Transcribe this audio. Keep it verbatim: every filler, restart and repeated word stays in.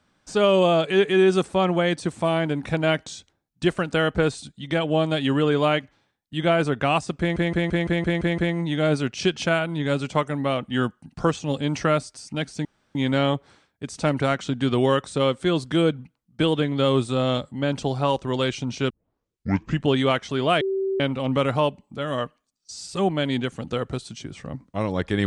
So uh, it, it is a fun way to find and connect different therapists. You get one that you really like. You guys are gossiping, ping, ping, ping, ping, ping, ping, ping. You guys are chit-chatting. You guys are talking about your personal interests. Next thing you know, it's time to actually do the work. So it feels good building those uh, mental health relationships with people you actually like. And on BetterHelp, there are so many different therapists to choose from. I don't like any